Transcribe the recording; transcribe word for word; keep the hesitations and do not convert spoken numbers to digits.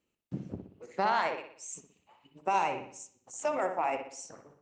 Vibes, vibes, summer vibes.